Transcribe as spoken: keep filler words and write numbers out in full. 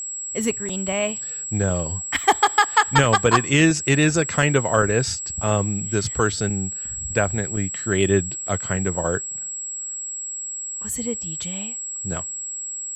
Is it Green Day? No. No, but it is it is a kind of artist. Um, this person definitely created a kind of art. Was it a D J? No.